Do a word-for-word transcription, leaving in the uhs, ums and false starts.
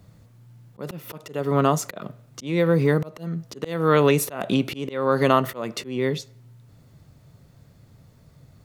Where the fuck did everyone else go? Do you ever hear about them? Did they ever release that E P they were working on for like two years?